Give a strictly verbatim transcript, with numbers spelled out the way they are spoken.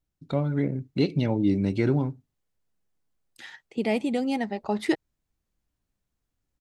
có ghét nhau gì này kia đúng không? Thì đấy thì đương nhiên là phải có chuyện